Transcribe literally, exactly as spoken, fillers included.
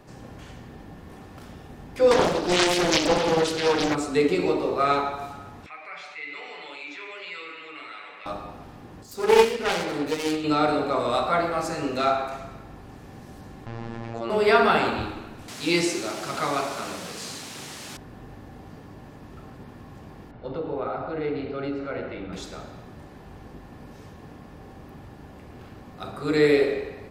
今日の特報にご報しております出来事が果たして脳の異常によるものなのか、それ以外の原因があるのかは分かりませんが、この病にイエスが関わったのです。男は悪霊に取りつかれていました。悪霊